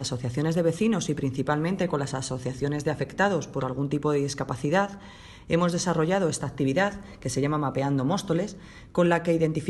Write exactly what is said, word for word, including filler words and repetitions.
asociaciones de vecinos y principalmente con las asociaciones de afectados por algún tipo de discapacidad, hemos desarrollado esta actividad que se llama Mapeando Móstoles, con la que identificamos